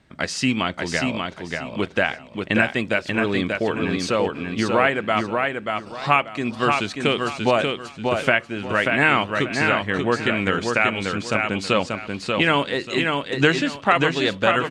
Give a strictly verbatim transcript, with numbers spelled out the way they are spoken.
I see Michael I Gallup, see Michael Gallup with that, with and that. I think that's and really think important. That's really and so important. And you're so right about you're right about Hopkins versus Hopkins Cooks, versus but, Cooks, but the fact is, right now, right Cooks now, is out here Cooks working. They're establishing something. So, something. So you know, it, you know, it, there's just probably a better